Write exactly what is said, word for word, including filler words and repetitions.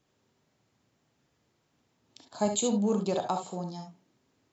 хочу бургер афоня